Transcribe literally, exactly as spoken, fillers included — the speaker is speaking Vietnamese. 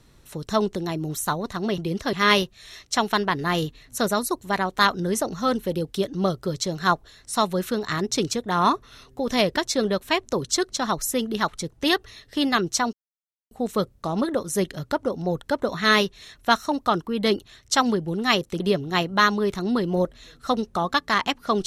phổ thông từ ngày sáu tháng mười đến thời hai. Trong văn bản này, Sở Giáo dục và Đào tạo nới rộng hơn về điều kiện mở cửa trường học so với phương án trình trước đó. Cụ thể, các trường được phép tổ chức cho học sinh đi học trực tiếp khi nằm trong khu vực có mức độ dịch ở cấp độ một, cấp độ hai và không còn quy định trong mười bốn ngày từ điểm ngày ba mươi tháng mười một không có các ca ép không